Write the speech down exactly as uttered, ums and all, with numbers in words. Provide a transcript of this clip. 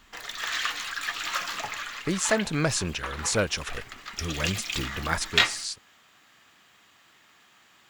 He sent a messenger in search of him, who went to Damascus